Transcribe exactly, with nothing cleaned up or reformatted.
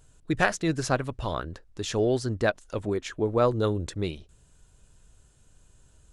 We passed near the side of a pond, the shoals and depth of which were well known to me.